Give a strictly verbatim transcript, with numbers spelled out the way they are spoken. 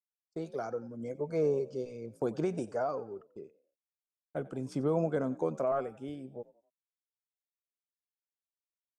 Sí, claro, el muñeco que, que fue criticado porque al principio como que no encontraba el equipo.